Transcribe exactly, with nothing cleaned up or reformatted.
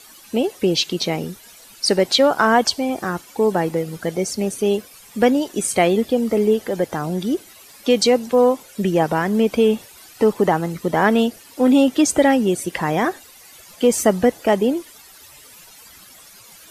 میں پیش کی جائیں۔ سو بچوں، آج میں آپ کو بائبل مقدس میں سے بنی اسرائیل کے متعلق بتاؤں گی کہ جب وہ بیابان میں تھے تو خداوند خدا نے انہیں کس طرح یہ سکھایا کہ سبت کا دن